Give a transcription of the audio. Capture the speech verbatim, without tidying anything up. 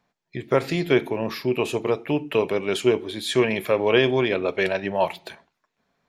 Il partito è conosciuto soprattutto per le sue posizioni favorevoli alla pena di morte.